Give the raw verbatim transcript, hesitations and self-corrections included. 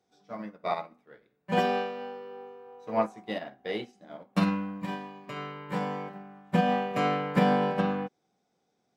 strumming the bottom three. So once again, bass note,